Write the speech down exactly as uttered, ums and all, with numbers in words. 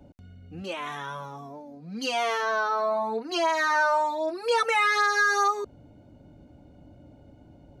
喵喵喵喵喵。